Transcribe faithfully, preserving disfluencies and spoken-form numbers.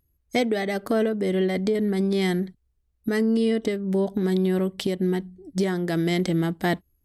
Edward Akol obedo ladit manyien ma ngiyo te buk ma nyuto kit ma jangamente mapat